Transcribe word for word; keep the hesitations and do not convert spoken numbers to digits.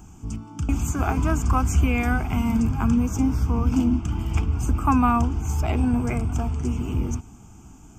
So I just got here and I'm waiting for him to come out. I don't know where exactly he is.